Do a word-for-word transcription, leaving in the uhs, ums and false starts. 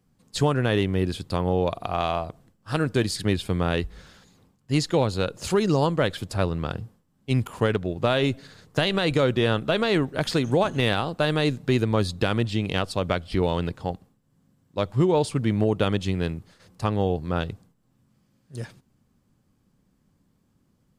two hundred eighteen metres for Tonga, uh, one hundred thirty-six metres for May. These guys are three line breaks for Taylor and May. Incredible. They they may go down. They may actually, right now, they may be the most damaging outside back duo in the comp. Like, who else would be more damaging than Tonga or May? Yeah.